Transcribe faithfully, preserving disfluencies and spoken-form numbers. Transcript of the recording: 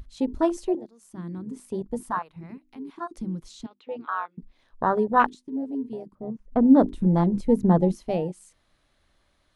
She placed her little son on the seat beside her and held him with sheltering arm, while he watched the moving vehicles and looked from them to his mother's face.